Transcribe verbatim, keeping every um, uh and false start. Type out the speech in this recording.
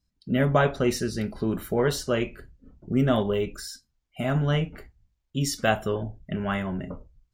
Nearby places include Forest Lake, Lino Lakes, Ham Lake, East Bethel, and Wyoming.